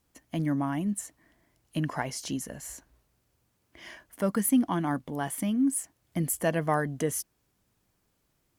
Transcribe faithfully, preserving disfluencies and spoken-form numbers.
and your minds in Christ Jesus. Focusing on our blessings instead of our dis-